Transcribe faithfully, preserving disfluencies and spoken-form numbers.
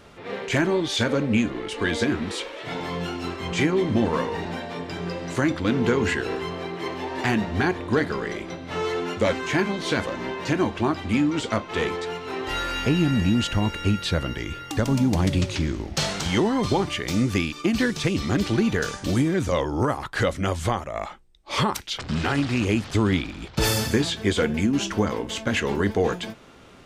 Channel seven News presents Jill Morrow, Franklin Dozier, and Matt Gregory. The Channel seven ten o'clock News Update. A M News Talk eight seventy, W I D Q. You're watching the entertainment leader. We're the Rock of Nevada. Hot ninety-eight point three. This is a News twelve special report.